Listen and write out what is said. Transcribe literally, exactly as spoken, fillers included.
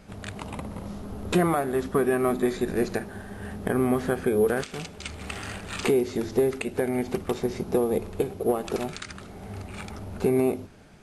¿Qué más les podríamos decir de esta hermosa figuraza? Que si ustedes quitan este procesito de E cuatro, tiene